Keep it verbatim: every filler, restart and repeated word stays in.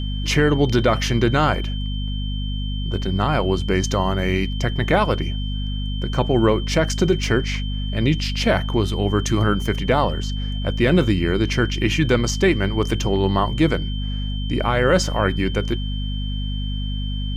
charitable deduction denied. The denial was based on a technicality. The couple wrote checks to the church, and each check was over two hundred fifty dollars. At the end of the year, the church issued them a statement with the total amount given. The I R S argued that the